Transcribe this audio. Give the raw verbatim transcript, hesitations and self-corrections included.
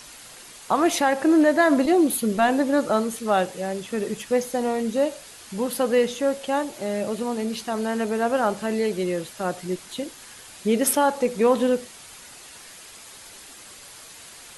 Ama şarkının neden biliyor musun? Bende biraz anısı var. Yani şöyle üç beş sene önce Bursa'da yaşıyorken e, o zaman eniştemlerle beraber Antalya'ya geliyoruz tatil için. Yedi saatlik yolculuk.